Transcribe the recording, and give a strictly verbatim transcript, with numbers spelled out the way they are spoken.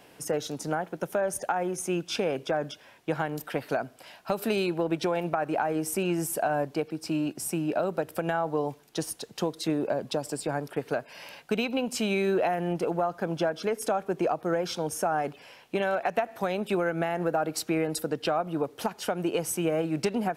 Session tonight with the first I E C chair, Judge Johan Kriegler. Hopefully we'll be joined by the I E C's uh, Deputy C E O, but for now we'll just talk to uh, Justice Johan Kriegler. Good evening to you and welcome, Judge. Let's start with the operational side. You know, at that point you were a man without experience for the job. You were plucked from the S C A. You didn't have